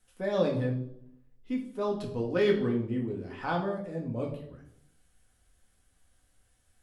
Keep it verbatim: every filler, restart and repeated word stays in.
Failing him, he fell to belaboring me with a hammer and monkey wrench.